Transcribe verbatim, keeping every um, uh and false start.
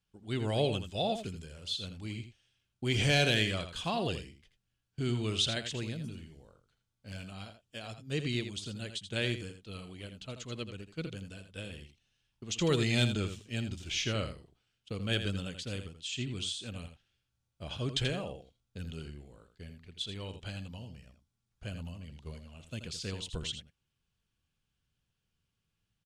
we were all involved in this, and we we had a, a colleague who was actually in New York, and I, I maybe it was the next day that uh, we got in touch with her, but it could have been that day. It was toward the end of end of the show, so it may have been the next day. But she was in a, a hotel in New York and could see all the pandemonium, pandemonium going on. I think a salesperson